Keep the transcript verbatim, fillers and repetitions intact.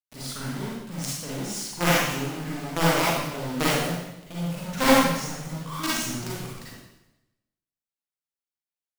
This creating space gradually became more and more rare and contracting something increasingly difficult.